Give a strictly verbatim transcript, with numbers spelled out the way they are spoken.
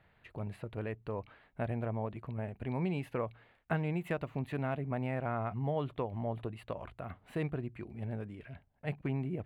quando è stato eletto Narendra Modi come primo ministro, hanno iniziato a funzionare in maniera molto molto distorta, sempre di più viene da dire, e quindi